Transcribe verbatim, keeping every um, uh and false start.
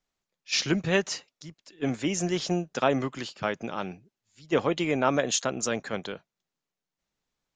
Schlimpet gibt im Wesentlichen drei Möglichkeiten an, wie der heutige Name entstanden sein könnte.